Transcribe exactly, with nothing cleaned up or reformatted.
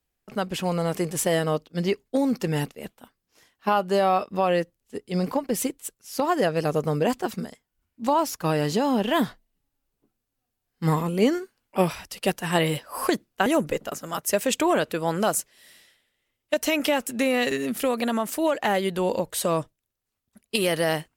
den här personen att inte säga något, men det är ont i mig att veta. Hade jag varit i min kompis sits så hade jag velat att de berättar för mig. Vad ska jag göra? Malin? Oh, jag tycker att det här är skitajobbigt alltså, Mats. Jag förstår att du våndas. Jag tänker att det, frågorna man får är ju då också, är det